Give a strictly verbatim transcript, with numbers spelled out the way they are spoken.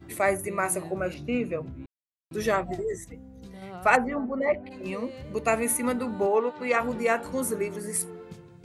faz de massa comestível, tu já viu esse? Fazia um bonequinho, botava em cima do bolo e arrodeado com os livros